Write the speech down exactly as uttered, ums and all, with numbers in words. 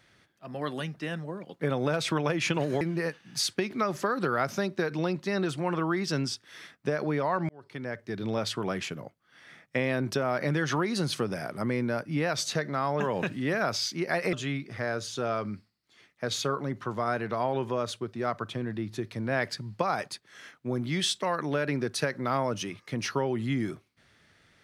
a more LinkedIn world. In a less relational world. Speak no further. I think that LinkedIn is one of the reasons that we are more connected and less relational. And uh, and there's reasons for that. I mean, uh, yes, technology. yes, technology has um, has certainly provided all of us with the opportunity to connect. But when you start letting the technology control you,